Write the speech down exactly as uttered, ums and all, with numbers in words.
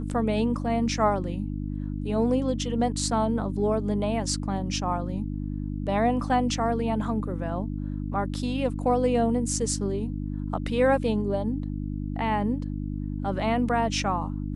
for main Clan Charlie, the only legitimate son of Lord Linnaeus Clan Charlie, Baron Clan Charlie and Hunkerville, Marquis of Corleone in Sicily, a peer of England, and of Anne Bradshaw,